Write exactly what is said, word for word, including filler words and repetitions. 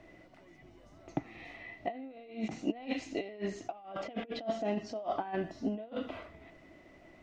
Anyways, next is our temperature sensor, and nope,